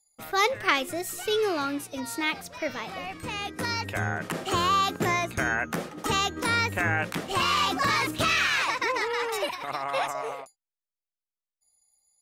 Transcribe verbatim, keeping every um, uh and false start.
Fun prizes, sing-alongs, and snacks provided. Peg Plus Cat. Peg Plus Cat. Peg Plus Cat. Peg Plus Cat.